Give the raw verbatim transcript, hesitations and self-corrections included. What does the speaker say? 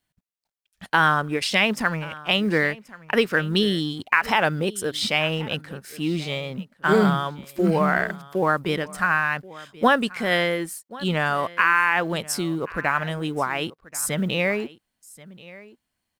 Um, your shame turning um, anger. Shame turning I think for anger. me, I've had a mix of shame and confusion um, for for a bit of time. One, because, you know, I went to a predominantly white seminary.